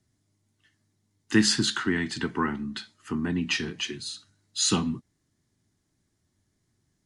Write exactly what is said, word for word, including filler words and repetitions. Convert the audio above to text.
This has created a brand for many churches, some